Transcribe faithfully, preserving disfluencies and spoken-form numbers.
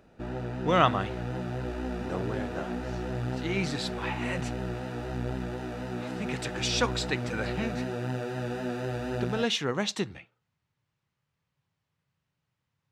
Where am I? Nowhere nice. Jesus, my head. I think I took a shock stick to the head. The militia arrested me.